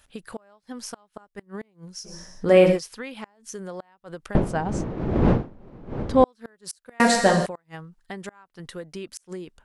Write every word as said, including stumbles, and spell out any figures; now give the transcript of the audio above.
He coiled himself up in rings, laid his three heads in the lap of the princess, told her to scratch them for him, and dropped into a deep sleep.